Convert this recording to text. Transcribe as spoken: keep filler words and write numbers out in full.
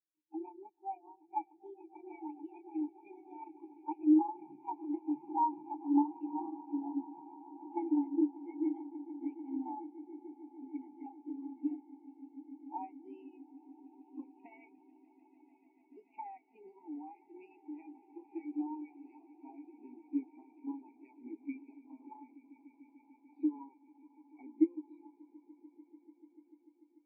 And then this way, once that seed is in there, I get in there and sit in there, I can mulch a couple different spots, a couple mulchy holes, and then depending on who's sitting in it, they can, uh, you can adjust it a little bit. Alright, the foot peg, this kayak seems a little wide to me to have the foot peg all the way on the outside. It didn't feel comfortable like having your feet that far wide. So, I built